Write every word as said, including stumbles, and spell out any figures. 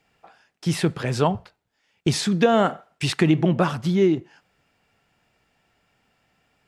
qui se présente. Et soudain, puisque les bombardiers